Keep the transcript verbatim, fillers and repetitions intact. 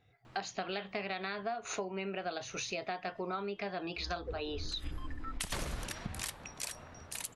Establert a Granada, fou membre de la Societat Econòmica d'Amics del País.